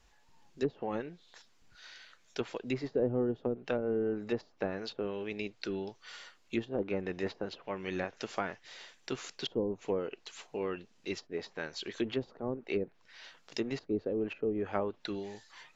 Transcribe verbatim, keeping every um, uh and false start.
This one, to fo- this is the horizontal distance, so we need to use again the distance formula to find to f- to solve for for this distance. We could just count it, but in this case, I will show you how to